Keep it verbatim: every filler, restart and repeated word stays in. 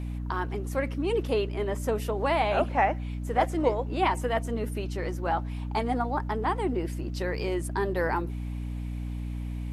um, and sort of communicate in a social way. Okay. So that's, that's a cool. new, yeah. So that's a new feature as well. And then a, another new feature is under um,